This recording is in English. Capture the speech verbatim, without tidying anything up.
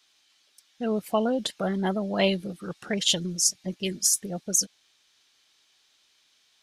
They were followed by another wave of repressions against the opposition.